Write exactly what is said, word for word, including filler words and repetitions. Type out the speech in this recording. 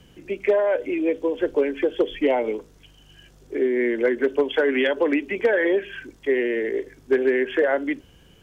Política y de consecuencia social. Eh, la irresponsabilidad política es que desde ese ámbito